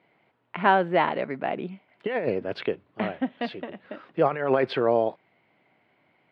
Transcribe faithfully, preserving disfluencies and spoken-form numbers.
How's that, everybody? Yay, that's good. All right. See, the on-air lights are all